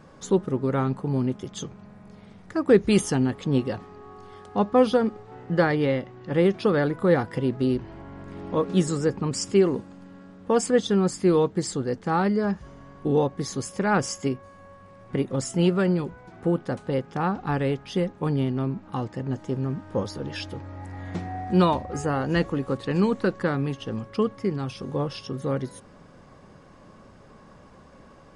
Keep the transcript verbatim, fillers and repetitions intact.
suprugu Ranku Munitiću. Kako je pisana knjiga? Opažam da je reč o velikoj akribiji, o izuzetnom stilu, posvećenosti u opisu detalja, u opisu strasti pri osnivanju Puta pet A, a reč je o njenom alternativnom pozorištu. No, za nekoliko trenutaka mi ćemo čuti našu gošću Zoricu.